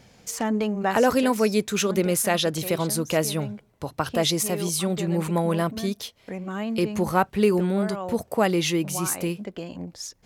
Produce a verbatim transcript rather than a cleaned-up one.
Alors il envoyait toujours des messages à différentes occasions pour partager sa vision du mouvement olympique et pour rappeler au monde pourquoi les Jeux existaient